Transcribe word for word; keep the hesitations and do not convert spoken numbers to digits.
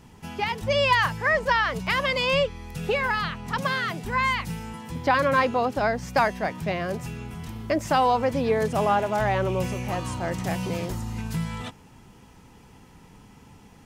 Jadzia, Curzon, Emily, Kira, come on, Drex. John and I both are Star Trek fans, and so over the years, a lot of our animals have had Star Trek names.